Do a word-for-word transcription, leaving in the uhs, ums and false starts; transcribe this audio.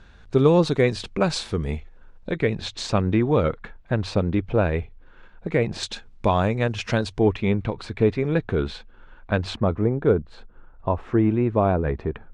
The laws against blasphemy, against Sunday work and Sunday play, against buying and transporting intoxicating liquors and smuggling goods are freely violated.